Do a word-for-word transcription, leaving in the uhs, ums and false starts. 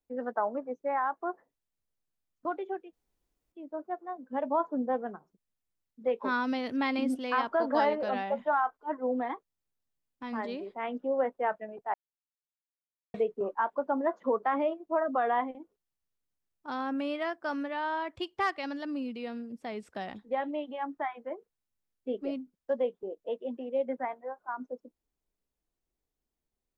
चीजें बताऊंगी जिससे आप छोटी छोटी चीजों से अपना घर बहुत सुंदर बना सकते। देखो, हाँ, मैं मैंने हम्म, इसलिए आपका आपको कॉल घर करा मतलब है। जो आपका रूम है। हाँ हाँ जी। जी, थैंक यू। वैसे आपने मेरी तारीफ। देखिए, आपका कमरा छोटा है या थोड़ा बड़ा है? आ, मेरा कमरा ठीक ठाक है, मतलब मीडियम साइज का है। या मीडियम साइज है? ठीक है। मी तो देखिए, एक इंटीरियर डिजाइनर का काम सबसे